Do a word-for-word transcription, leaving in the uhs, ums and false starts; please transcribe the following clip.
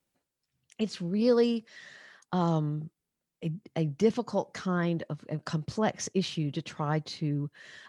it's really um, a, a difficult kind of a complex issue to try to